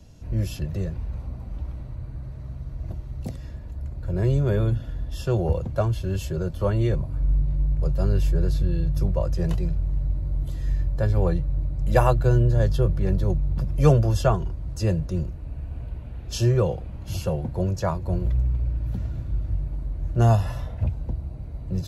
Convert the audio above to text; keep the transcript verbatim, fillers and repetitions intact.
玉石店。可能因为是我当时学的专业嘛，我当时学的是珠宝鉴定，但是我压根在这边就用不上鉴定，只有手工加工。那你